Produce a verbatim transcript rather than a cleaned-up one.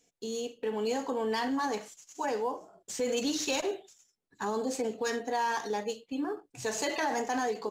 y premunido con un arma de fuego, se dirige a donde se encuentra la víctima, se acerca a la ventana del